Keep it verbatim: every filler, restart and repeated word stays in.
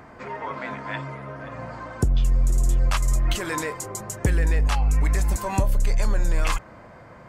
For a minute, man. Killing it, feeling it. We destined for motherfucking Eminem.